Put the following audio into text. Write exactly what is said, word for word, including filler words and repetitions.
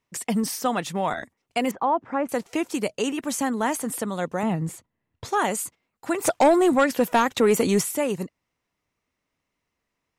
and so much more. And is all priced at fifty to eighty percent less than similar brands. Plus, Quince only works with factories that use safe and